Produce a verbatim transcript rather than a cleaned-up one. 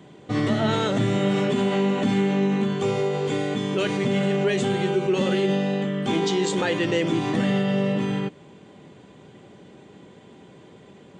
Lord, we give you praise, we give you glory. In Jesus' mighty name we pray.